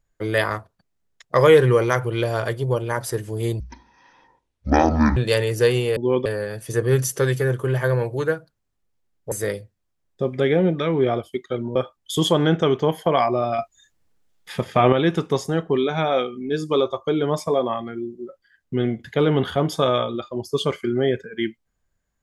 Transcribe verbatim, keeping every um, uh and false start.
ولاعة، اغير الولاعة كلها، اجيب ولاعة بسلفوهين، بعمل يعني زي الموضوع ده. فيزابيلتي ستادي كده لكل حاجة موجودة ازاي. طب ده جامد قوي على فكرة الموضوع ده. خصوصا ان انت بتوفر على ف- في عملية التصنيع كلها نسبة لا تقل مثلا عن ال... من بتتكلم من خمسة ل خمستاشر في المية تقريبا.